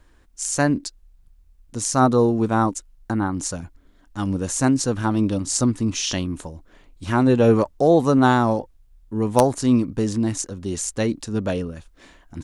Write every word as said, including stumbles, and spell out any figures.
sent the saddle without an answer, and with a sense of having done something shameful. He handed over all the now revolting business of the estate to the bailiff, and